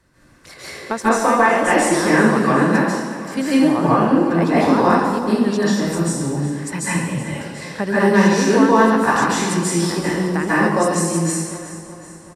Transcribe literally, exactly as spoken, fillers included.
Was vor bald dreißig Jahren begonnen hat, findet morgen am gleichen Ort neben Wiener Stephansdom sein Ende. Kardinal Schönborn verabschiedet sich in einem Dankgottesdienst